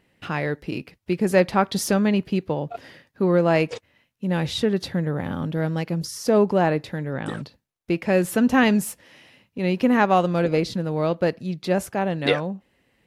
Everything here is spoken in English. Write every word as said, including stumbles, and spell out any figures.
higher peak, because I've talked to so many people who were like, you know, I should have turned around, or I'm like, I'm so glad I turned around. Yeah. Because sometimes, you know, you can have all the motivation in the world, but you just got to know yeah.